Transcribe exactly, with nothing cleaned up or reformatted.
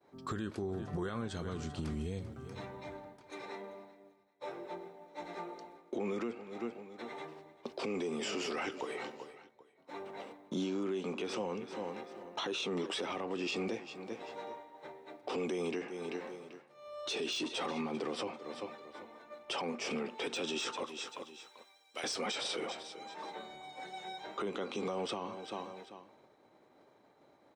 그리고 모양을 잡아주기 위해 오늘은, 오늘은 궁뎅이 수술을 할 거예요. 이 의뢰인께서는 팔십육 세 할아버지신데 궁뎅이를 제시처럼 만들어서 청춘을 되찾으실 것 말씀하셨어요. 그러니까 김간호사